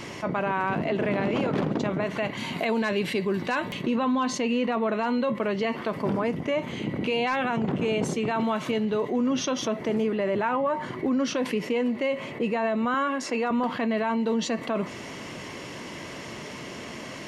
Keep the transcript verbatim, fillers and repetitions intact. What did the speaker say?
Para el regadío, que muchas veces es una dificultad, y vamos a seguir abordando proyectos como este que hagan que sigamos haciendo un uso sostenible del agua, un uso eficiente y que además sigamos generando un sector